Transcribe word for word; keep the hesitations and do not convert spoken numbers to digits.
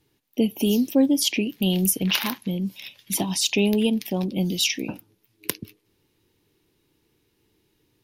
The theme for the street names in Chapman is the Australian film industry.